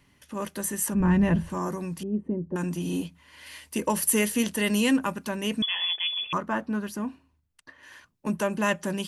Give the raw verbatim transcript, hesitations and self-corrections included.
Sport, das ist so meine Erfahrung. Die sind dann die, die oft sehr viel trainieren, aber daneben arbeiten oder so. Und dann bleibt dann nicht